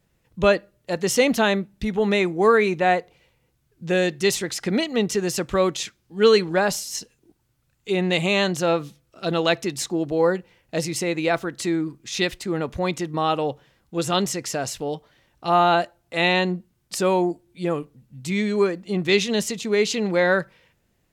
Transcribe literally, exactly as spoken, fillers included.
But at the same time, people may worry that the district's commitment to this approach really rests in the hands of an elected school board. As you say, the effort to shift to an appointed model was unsuccessful. Uh, and so, you know, do you envision a situation where